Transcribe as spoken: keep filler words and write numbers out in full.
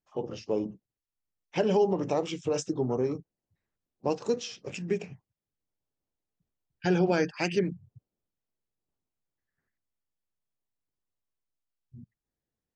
خبره شويه. هل هو ما بيتعبش في رئاسه الجمهوريه؟ ما اعتقدش، اكيد بيتعب. هل هو هيتحاكم؟